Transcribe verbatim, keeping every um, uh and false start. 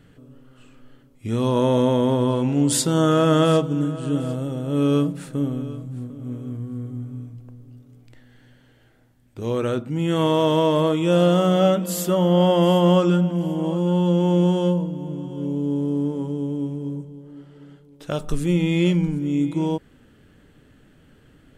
یا موسی ابن جعفر دارد می آید سال نو، تقویم می گو